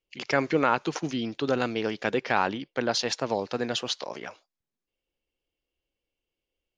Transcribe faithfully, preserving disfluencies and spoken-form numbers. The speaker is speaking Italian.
Il campionato fu vinto dall'América de Cali per la sesta volta nella sua storia.